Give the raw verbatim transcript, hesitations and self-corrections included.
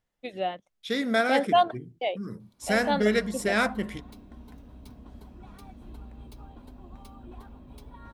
Güzel. Şeyi merak ben ettim. Şey, Hı. Sen ben böyle bir seyahat mi